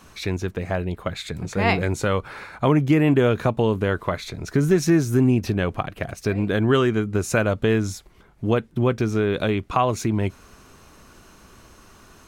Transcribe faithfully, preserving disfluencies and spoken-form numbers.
if they had any questions. Okay. And, and so I want to get into a couple of their questions because this is the Need to Know podcast. And, right. and really the, the setup is what what does a, a policy make